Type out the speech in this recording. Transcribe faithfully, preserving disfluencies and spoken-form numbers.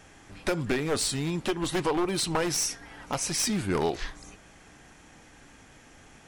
também assim em termos de valores mais acessível.